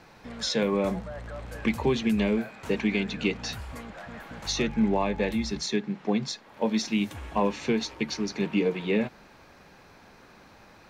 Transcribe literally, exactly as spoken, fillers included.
So um, because we know that we're going to get certain Y values at certain points, obviously our first pixel is going to be over here,